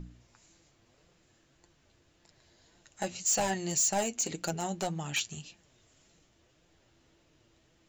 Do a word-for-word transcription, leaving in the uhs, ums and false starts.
официальный сайт телеканал домашний